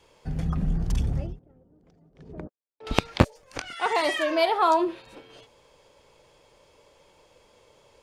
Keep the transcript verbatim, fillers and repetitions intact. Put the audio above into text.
Okay, so we made it home.